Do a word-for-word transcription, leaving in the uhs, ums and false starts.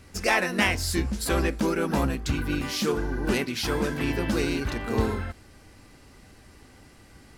He's got a nice suit, so they put him on a T V show, and he's showing me the way to go.